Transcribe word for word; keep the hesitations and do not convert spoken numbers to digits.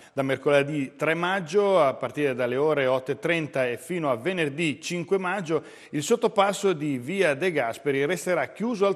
Da mercoledì tre maggio, a partire dalle ore otto e trenta e fino a venerdì cinque maggio, il sottopasso di Via De Gasperi resterà chiuso al